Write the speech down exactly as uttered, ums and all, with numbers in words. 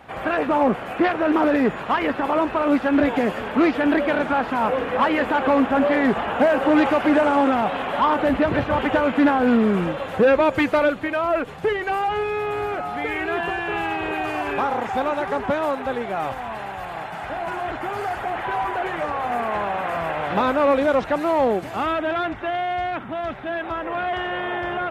tres dos, pierde el Madrid. Ahí está, balón para Luis Enrique. Luis Enrique retrasa. Ahí está con Santi. El público pide la hora. Atención que se va a pitar el final. Se va a pitar el final. ¡Final! ¡Final! Barcelona campeón de Liga. Barcelona campeón de Liga. Manolo Oliveros, Camp Nou. Adelante, José Manuel.